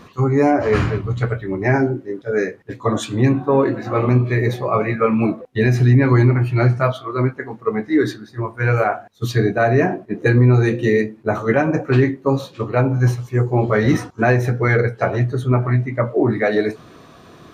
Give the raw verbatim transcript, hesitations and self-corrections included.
historia, el, el coche patrimonial, de, del conocimiento y principalmente eso, abrirlo al mundo. Y en esa línea el gobierno regional está absolutamente comprometido y se lo hicimos ver a la subsecretaria en términos de que los grandes proyectos, los grandes desafíos como país, nadie se puede restar. Y esto es una política pública y el